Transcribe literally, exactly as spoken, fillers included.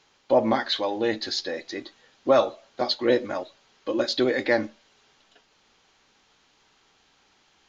Bob Maxwell later stated, "Well, that's great, Mel, but let's do it again."